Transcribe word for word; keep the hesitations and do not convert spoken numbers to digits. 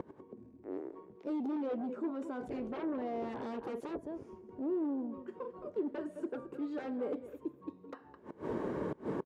Et le micro va sentir bon euh, en ketchup. Mmh. Il ne le sent plus jamais.